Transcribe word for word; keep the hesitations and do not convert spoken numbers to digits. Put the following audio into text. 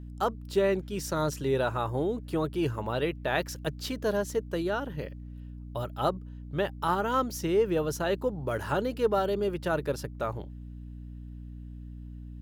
अब चैन की सांस ले रहा हूँ क्योंकि हमारे टैक्स अच्छी तरह से तैयार हैं और अब मैं आराम से व्यवसाय को बढ़ाने के बारे में विचार कर सकता हूँ।